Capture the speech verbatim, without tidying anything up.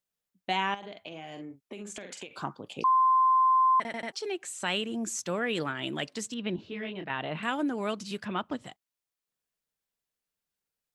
bad and things start to get complicated. Such an exciting storyline, like just even hearing about it. How in the world did you come up with it?